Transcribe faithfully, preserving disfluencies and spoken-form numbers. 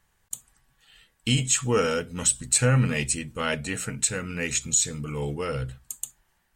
Each word must be terminated by a different termination symbol or word.